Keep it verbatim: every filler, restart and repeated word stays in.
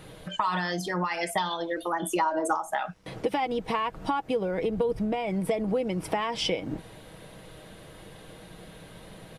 Pradas, your Y S L, your Balenciagas also. The fanny pack popular in both men's and women's fashion.